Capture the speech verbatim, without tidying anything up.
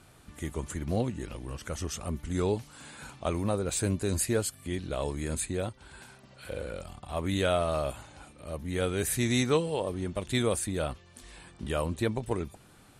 que confirmó y en algunos casos amplió algunas de las sentencias que la audiencia eh, había, había decidido, había impartido hacía ya un tiempo por el